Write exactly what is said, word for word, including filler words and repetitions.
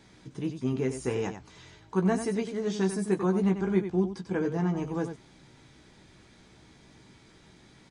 i tri knjige eseja. Kod nas je dve hiljade šesnaeste. godine prvi put prevedena njegova